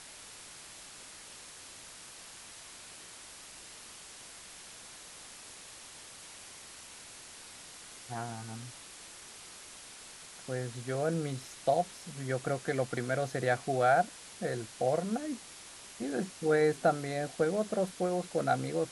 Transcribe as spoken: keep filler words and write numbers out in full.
Ah, pues yo en mis tops, yo creo que lo primero sería jugar el Fortnite y después también juego otros juegos con amigos